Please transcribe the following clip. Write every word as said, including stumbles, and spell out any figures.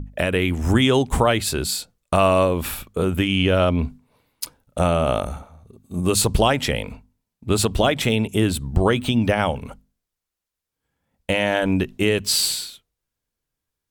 at a real crisis of the um, uh, the supply chain. The supply chain is breaking down, and it's